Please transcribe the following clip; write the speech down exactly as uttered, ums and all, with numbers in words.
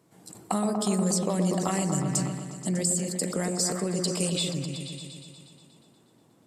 Arki was born in Ireland and received a grammar school education.